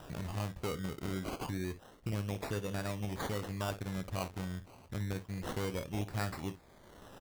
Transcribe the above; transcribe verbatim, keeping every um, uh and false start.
and how important it is to, you know, make sure that not only the sales and marketing are talking and making sure that the accounts that you